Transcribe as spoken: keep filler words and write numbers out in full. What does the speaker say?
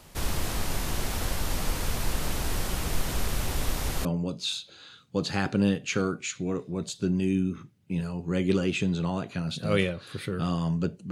On what's what's happening at church, what what's the new, you know, regulations and all that kind of stuff. Oh yeah, for sure. Um, but